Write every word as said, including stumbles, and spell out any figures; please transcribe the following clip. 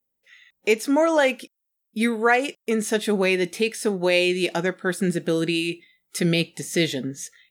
It's more like you write in such a way that takes away the other person's ability to make decisions.